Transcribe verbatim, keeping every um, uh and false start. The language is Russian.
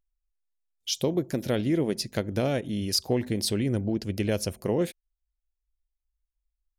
Чтобы контролировать, когда и сколько инсулина будет выделяться в кровь,